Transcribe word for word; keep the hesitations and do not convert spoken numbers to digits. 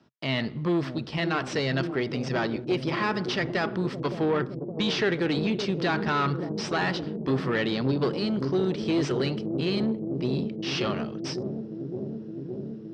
And Boof, we cannot say enough great things about you. If you haven't checked out Boof before, be sure to go to youtube.com slash Booferetti, and we will include his link in the show notes.